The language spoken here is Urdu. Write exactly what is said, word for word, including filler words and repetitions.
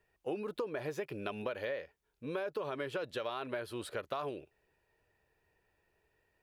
عمر تو محض ایک نمبر ہے۔ میں تو ہمیشہ جوان محسوس کرتا ہوں۔